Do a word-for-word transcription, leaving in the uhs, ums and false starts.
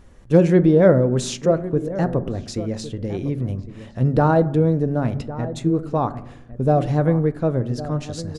Judge Ribeiro was struck with apoplexy yesterday evening and died during the night at two o'clock without having recovered his consciousness.